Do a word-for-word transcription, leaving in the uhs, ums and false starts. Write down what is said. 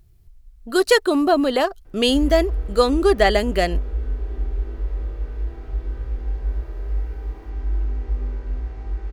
గుచకుంభముల మీఁదఁ గొంగు దలఁగన్